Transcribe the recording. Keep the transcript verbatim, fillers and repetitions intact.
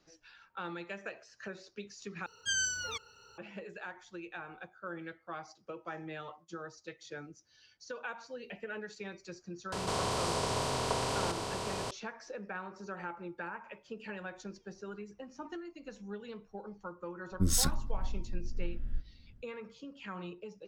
Um, I guess that kind of speaks to how is actually um, occurring across vote by mail jurisdictions. So absolutely, I can understand it's disconcerting. Um, again, the checks and balances are happening back at King County Elections facilities. And something I think is really important for voters across Washington State and in King County is that